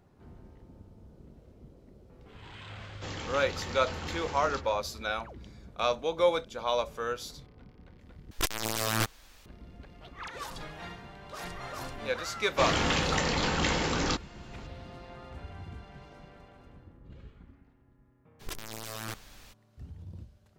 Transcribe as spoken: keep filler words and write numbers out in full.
Right, so we got the two harder bosses now. Uh, we'll go with Jahala first. Yeah, just give up.